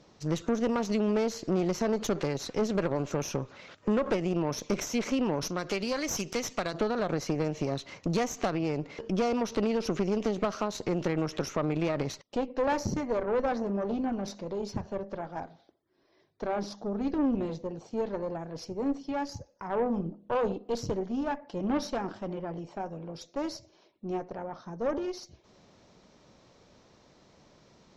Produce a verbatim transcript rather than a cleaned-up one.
Después de más de un mes ni les han hecho test, es vergonzoso. No pedimos, exigimos materiales y test para todas las residencias. Ya está bien, ya hemos tenido suficientes bajas entre nuestros familiares. ¿Qué clase de ruedas de molino nos queréis hacer tragar? Transcurrido un mes del cierre de las residencias, aún hoy es el día que no se han generalizado los test ni a trabajadores